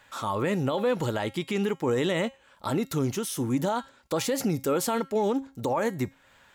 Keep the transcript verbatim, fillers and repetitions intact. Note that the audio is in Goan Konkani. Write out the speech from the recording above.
हांवें नवें भलायकी केंद्र पळयलें आनी थंयच्यो सुविधा तशेंच नितळसाण पळोवन दोळे दिप